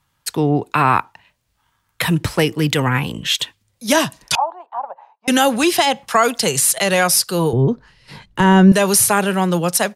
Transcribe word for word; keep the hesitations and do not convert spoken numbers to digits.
school are completely deranged. Yeah, totally out of it. You know, we've had protests at our school um, that was started on the WhatsApp